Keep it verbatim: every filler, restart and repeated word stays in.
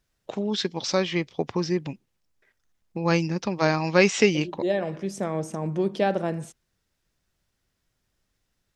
coup, c'est pour ça que je lui ai proposé, bon, why not, on va, on va C'est essayer, quoi. l'idéal. En plus, c'est un, c'est un beau cadre, Annecy.